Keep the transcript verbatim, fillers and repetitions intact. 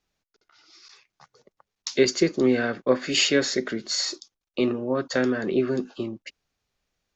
A state may have official secrets in wartime and even in peace.